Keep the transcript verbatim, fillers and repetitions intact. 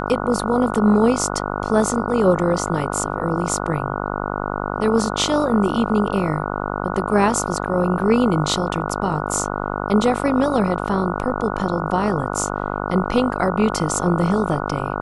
It was one of the moist, pleasantly odorous nights of early spring. There was a chill in the evening air, but the grass was growing green in sheltered spots, and Jeffrey Miller had found purple-petaled violets and pink arbutus on the hill that day.